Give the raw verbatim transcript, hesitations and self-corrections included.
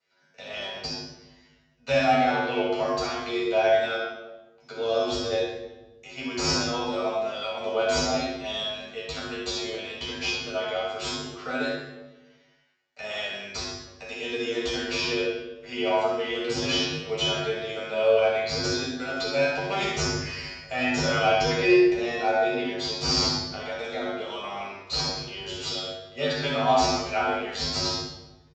And then I got a little part-time gig bagging up gloves that he would sell on the, on the website, and it turned into an internship that I got for school credit. And at the end of the internship, he offered me a position, which I didn't even know had existed up to that point. And so I took it, and I've been here since. I think I've been going on seven years or so. Yeah, it's been awesome. I mean, I've been here since